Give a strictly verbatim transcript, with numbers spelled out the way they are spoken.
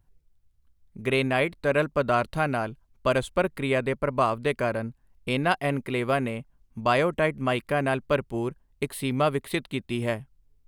Granite ਤਰਲ ਪਦਾਰਥਾਂ ਨਾਲ ਪਰਸਪਰ ਕ੍ਰਿਆ ਦੇ ਪ੍ਰਭਾਵ ਦੇ ਕਾਰਨ, ਇਨ੍ਹਾਂ ਐਨਕਲੇਵਾਂ ਨੇ ਬਾਇਓਟਾਈਟ ਮਾਈਕਾ ਨਾਲ ਭਰਪੂਰ ਇੱਕ ਸੀਮਾ ਵਿਕਸਿਤ ਕੀਤੀ ਹੈ।